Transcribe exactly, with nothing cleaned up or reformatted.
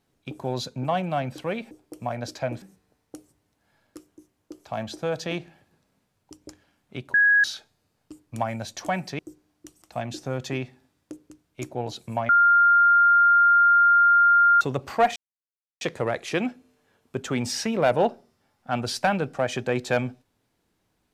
equals nine hundred ninety-three minus ten times thirty equals minus twenty times thirty equals minus. So the pressure correction between sea level and the standard pressure datum